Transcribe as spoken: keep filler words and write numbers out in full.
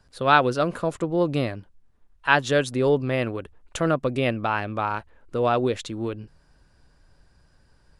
so I was uncomfortable again. I judged the old man would turn up again by and by, though I wished he wouldn't.